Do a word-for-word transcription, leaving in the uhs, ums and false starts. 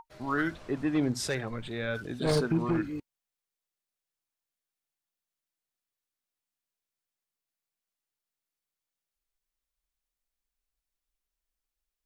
Root? It didn't even say how much he had. It just uh, said root.